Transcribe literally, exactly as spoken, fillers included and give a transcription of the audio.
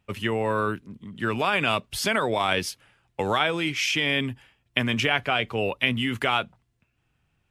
of your your lineup center-wise, O'Reilly, Shin, and then Jack Eichel, and you've got